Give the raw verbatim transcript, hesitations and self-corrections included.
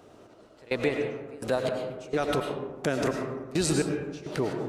Trebuie dat pentru vizul de principiu.